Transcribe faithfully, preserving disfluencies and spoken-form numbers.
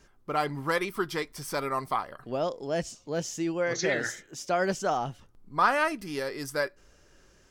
but I'm ready for Jake to set it on fire. Well, let's let's see where let's it goes. Hear. Start us off. My idea is that